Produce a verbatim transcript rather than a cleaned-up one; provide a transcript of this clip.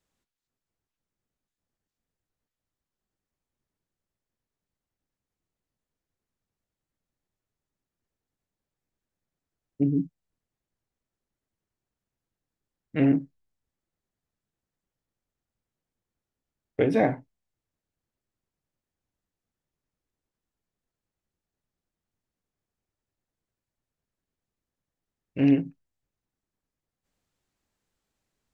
Uhum. Uhum. Pois é. Uhum.